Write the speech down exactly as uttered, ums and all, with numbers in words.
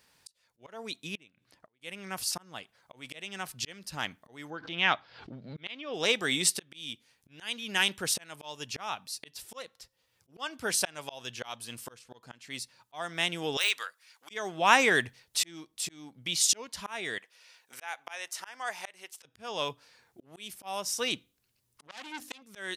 What are we eating? Are we getting enough sunlight? Are we getting enough gym time? Are we working out? Manual labor used to be ninety-nine percent of all the jobs. It's flipped. one percent of all the jobs in first world countries are manual labor. We are wired to, to be so tired that by the time our head hits the pillow, we fall asleep. Why do you think there